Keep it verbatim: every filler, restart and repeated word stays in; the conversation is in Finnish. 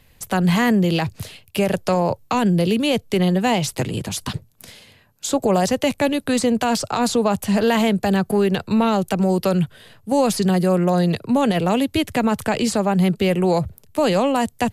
Stan hännillä kertoo Anneli Miettinen Väestöliitosta. Sukulaiset ehkä nykyisin taas asuvat lähempänä kuin maaltamuuton vuosina, jolloin monella oli pitkä matka isovanhempien luo. Voi olla, että